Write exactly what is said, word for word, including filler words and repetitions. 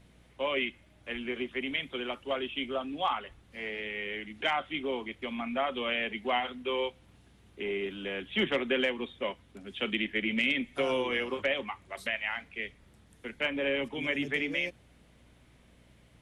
Poi è il riferimento dell'attuale ciclo annuale. Eh, il grafico che ti ho mandato è riguardo eh, il, il future dell'Eurostoxx, perciò di riferimento ah, europeo, ma va bene anche per prendere come riferimento